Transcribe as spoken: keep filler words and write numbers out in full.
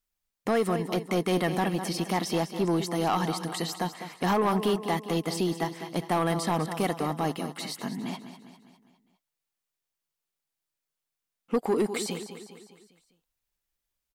Toivon, ettei teidän tarvitsisi kärsiä kivuista ja ahdistuksesta, ja haluan kiittää teitä siitä, että olen saanut kertoa vaikeuksistanne. Luku yksi.